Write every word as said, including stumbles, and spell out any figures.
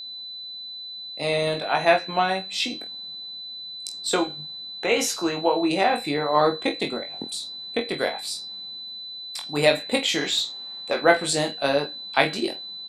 and I have my sheep. So basically what we have here are pictograms, pictographs. We have pictures that represent an idea.